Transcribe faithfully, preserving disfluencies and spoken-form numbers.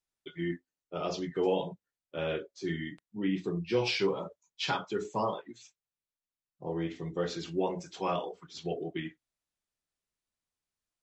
view uh, as we go on uh, to read from Joshua chapter five. I'll read from verses one to twelve, which is what we'll be